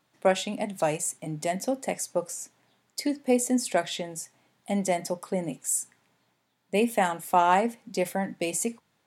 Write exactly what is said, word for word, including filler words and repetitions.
brushing advice in dental textbooks, toothpaste instructions, and dental clinics. They found five different basic